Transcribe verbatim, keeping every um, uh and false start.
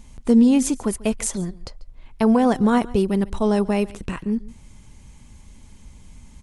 The music was excellent, and well it might be when Apollo waved the baton.